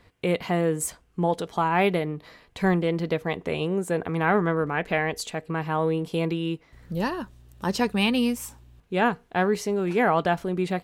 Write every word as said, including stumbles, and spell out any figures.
it has multiplied and turned into different things. And I mean, I remember my parents checking my Halloween candy. Yeah, I check Manny's. Yeah, every single year I'll definitely be checking